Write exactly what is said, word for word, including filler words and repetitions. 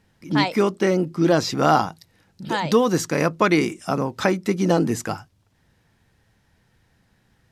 に拠点暮らしは、はい、どうですか？やっぱりあの快適なんですか？